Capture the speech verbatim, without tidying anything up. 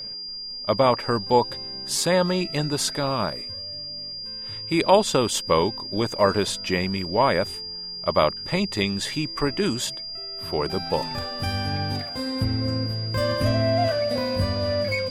about her book Sammy in the Sky. He also spoke with artist Jamie Wyeth about paintings he produced for the book.